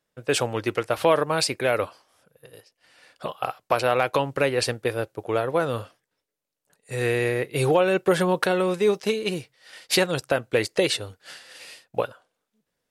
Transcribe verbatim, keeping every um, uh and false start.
Entonces son multiplataformas y claro, eh, pasa la compra y ya se empieza a especular. Bueno, eh, igual el próximo Call of Duty ya no está en PlayStation. Bueno,